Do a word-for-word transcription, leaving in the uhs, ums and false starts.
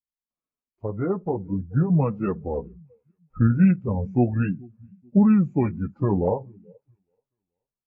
타대파도 유마제바 퓨리탄 소그리 우리 소지 틀라